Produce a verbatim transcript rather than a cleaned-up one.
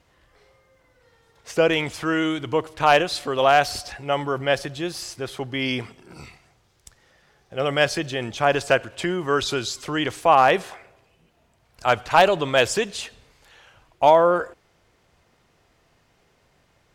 Studying through the book of Titus for the last number of messages. This will be another message in Titus chapter two, verses three to five. I've titled the message, Our